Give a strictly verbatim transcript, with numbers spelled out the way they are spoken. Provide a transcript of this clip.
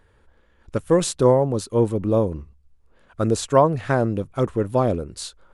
The first storm was overblown, and the strong hand of outward violence